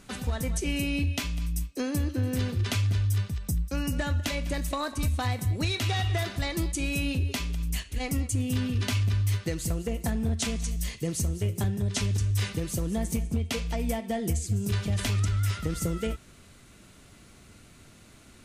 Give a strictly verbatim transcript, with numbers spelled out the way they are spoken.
quality. Mm-hmm. Dub plate and forty-five, we've got them plenty, plenty. Them sound they are not yet, them sound they are not yet. Them sound as if me to I had a listen me cassette. Them sound they